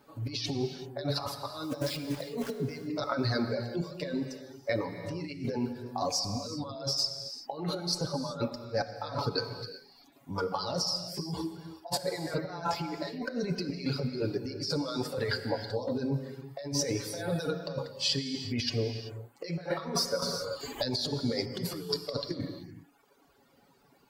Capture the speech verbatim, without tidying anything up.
Vishnu en gaf aan dat geen enkel devata aan hem werd toegekend en om die reden als Malmaas, ongunstige maand, werd aangeduid. Malmaas vroeg of er inderdaad geen enkel ritueel gedurende deze maand verricht mocht worden en zei verder tot Sri Vishnu: ik ben angstig en zoek mijn toevlucht tot u.